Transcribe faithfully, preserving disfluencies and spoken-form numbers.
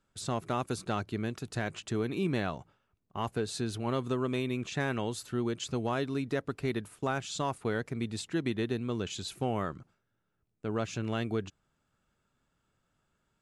Microsoft Office document attached to an email. Office is one of the remaining channels through which the widely deprecated Flash software can be distributed in malicious form. The Russian language